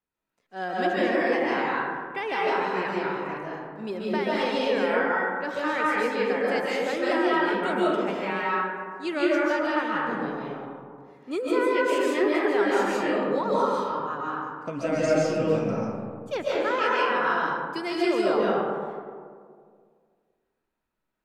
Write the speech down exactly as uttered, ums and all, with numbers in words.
呃，没准儿来啊，这样这样孩子，民办业一人，这哈尔奇子在全家里各种拆家，一人出来看看都没有。您家这市民质量是多好啊！他们家家气都很大，这也太大了，就那舅舅。